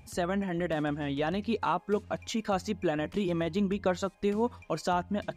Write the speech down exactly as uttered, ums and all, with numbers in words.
seven hundred M M है, यानी कि आप लोग अच्छी खासी प्लैनेटरी इमेजिंग भी कर सकते हो और साथ में